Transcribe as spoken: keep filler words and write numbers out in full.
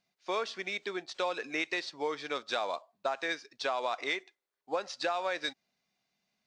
First, we need to install latest version of Java, that is Java eight. Once Java is in